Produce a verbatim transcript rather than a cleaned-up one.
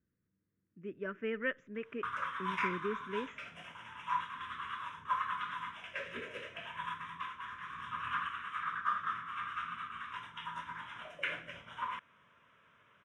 Did your favorites make it into this list?